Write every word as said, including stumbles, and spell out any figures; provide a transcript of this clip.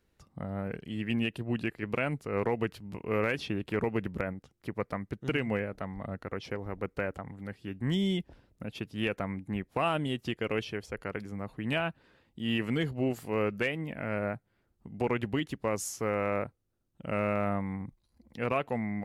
І він, як і будь-який бренд, робить речі, які робить бренд. Типу там підтримує там, коротше, ЛГБТ, там в них є дні, значить є там дні пам'яті, коротше, всяка різна хуйня. І в них був день боротьби, типу, з е, раком